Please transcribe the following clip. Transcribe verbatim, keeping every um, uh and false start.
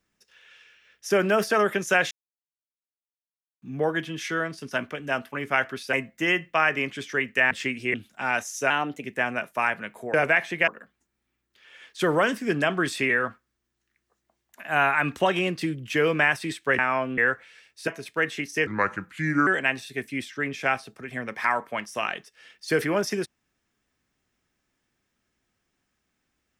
So no seller concession. Mortgage insurance, since I'm putting down twenty-five percent. I did buy the interest rate down sheet here. Uh, some to get down that five and a quarter. So I've actually got. So running through the numbers here, uh, I'm plugging into Joe Massey spread down here. Set the spreadsheet save in my computer, and I just took a few screenshots to put it here in the PowerPoint slides. So if you want to see this.